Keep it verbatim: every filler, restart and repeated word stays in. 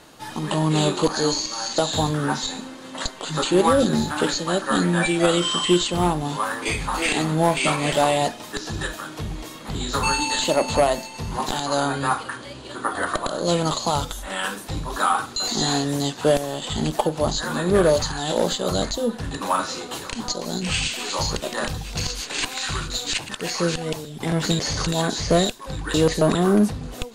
I'm going to put this stuff on the computer and fix it up and be ready for Futurama and more Family Guy at... Shut up, Fred. At, um... eleven o'clock. And if uh, any cool boss in Naruto tonight, we'll show that too. Until then, this is a Emerson Smart set. You don't own.